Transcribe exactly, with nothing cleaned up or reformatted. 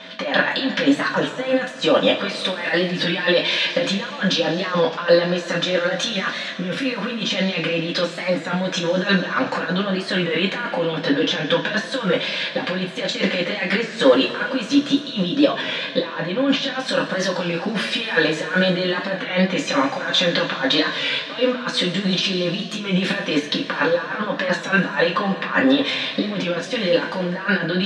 per Impresa al sei Nazioni. E questo era l'editoriale di oggi. Andiamo al Messaggero Latina. Mio figlio quindicenne aggredito senza motivo dal branco, raduno di solidarietà con oltre duecento persone, la polizia cerca i tre aggressori, acquisiti i video. La denuncia, sorpreso con le cuffie all'esame della patente, siamo ancora a centropagina. Poi in basso i giudici, le vittime di Frateschi parlarono per salvare i compagni. Le motivazioni della condanna a dodici